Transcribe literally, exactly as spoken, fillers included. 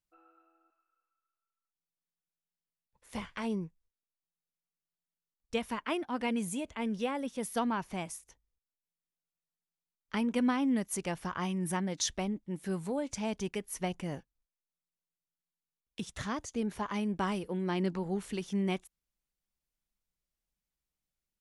Verein. Der Verein organisiert ein jährliches Sommerfest. Ein gemeinnütziger Verein sammelt Spenden für wohltätige Zwecke. Ich trat dem Verein bei, um meine beruflichen Netz